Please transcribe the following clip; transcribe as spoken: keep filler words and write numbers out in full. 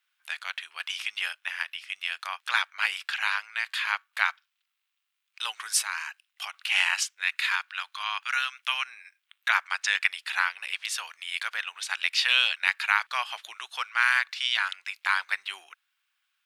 แต่ก็ถือว่าดีขึ้นเยอะนะฮะดีขึ้นเยอะก็กลับมาอีกครั้งนะครับกับลงทุนศาสตร์พอดแคสต์นะครับแล้วก็เริ่มต้นกลับมาเจอกันอีกครั้งในเอพิโซดนี้ก็เป็นลงทุนศาสตร์เลคเชอร์นะครับก็ขอบคุณทุกคนมากที่ยังติดตามกันอยู่